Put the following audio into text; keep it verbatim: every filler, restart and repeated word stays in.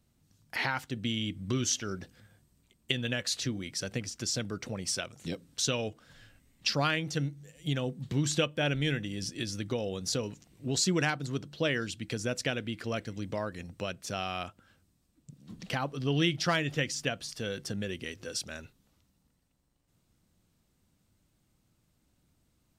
have to be boosted in the next two weeks. I think it's December twenty-seventh. Yep. So trying to, you know, boost up that immunity is, is the goal. And so we'll see what happens with the players because that's got to be collectively bargained. But uh, the league trying to take steps to to mitigate this, man.